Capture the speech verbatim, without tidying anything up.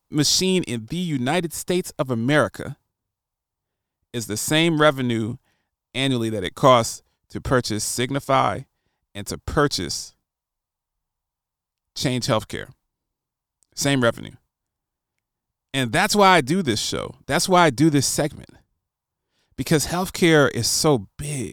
machine in the United States of America is the same revenue annually that it costs to purchase Signify and to purchase Change Healthcare. Same revenue. And that's why I do this show. That's why I do this segment. Because healthcare is so big.